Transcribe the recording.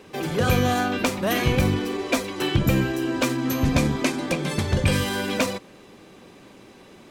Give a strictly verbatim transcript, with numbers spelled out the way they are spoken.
Your love, babe.